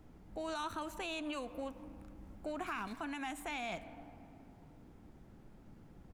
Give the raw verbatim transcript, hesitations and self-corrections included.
กูรอเขาซีนอยู่กูกูถามคนในเมสเสจ